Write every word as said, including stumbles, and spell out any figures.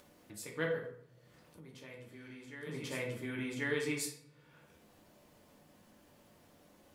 Sick Ripper. Let me change a few of these jerseys. Let me change a few of these jerseys.